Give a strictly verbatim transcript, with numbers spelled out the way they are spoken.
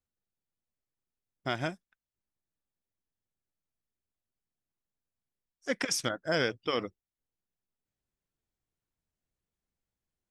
Hı hı. E, kısmen. Evet, doğru.